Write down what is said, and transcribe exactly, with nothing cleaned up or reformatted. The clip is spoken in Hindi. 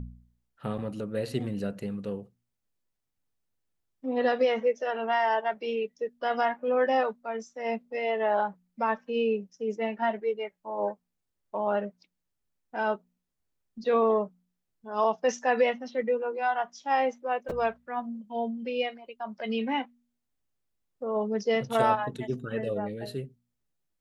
हाँ मतलब वैसे ही मिल जाते हैं बताओ। मेरा भी ऐसे ही चल रहा है यार। अभी तो इतना वर्कलोड है, ऊपर से फिर अ, बाकी चीजें घर भी देखो। और अ, जो ऑफिस का भी ऐसा शेड्यूल हो गया। और अच्छा है इस बार तो वर्क फ्रॉम होम भी है मेरी कंपनी में, तो मुझे अच्छा थोड़ा आपको तो ये रेस्ट मिल फायदा हो गया जाता है। वैसे।